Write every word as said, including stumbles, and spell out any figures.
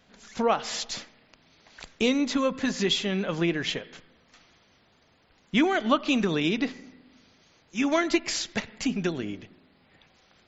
thrust into a position of leadership. You weren't looking to lead. You weren't expecting to lead.